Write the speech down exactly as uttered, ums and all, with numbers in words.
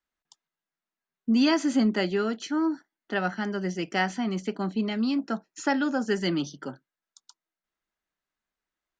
Día sesenta y ocho, trabajando desde casa en este confinamiento. Saludos desde México.